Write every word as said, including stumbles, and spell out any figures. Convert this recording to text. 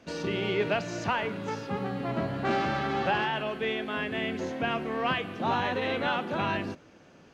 See the sights. That'll be my name spelled right, lighting up time.